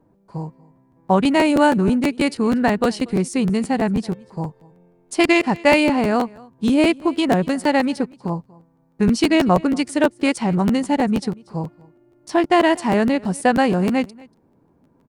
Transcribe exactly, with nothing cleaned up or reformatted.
고 어린아이와 노인들께 좋은 말벗이 될 수 있는 사람이 좋고 책을 가까이 하여 이해의 폭이 넓은 사람이 좋고 음식을 먹음직스럽게 잘 먹는 사람이 좋고 철 따라 자연을 벗삼아 여행할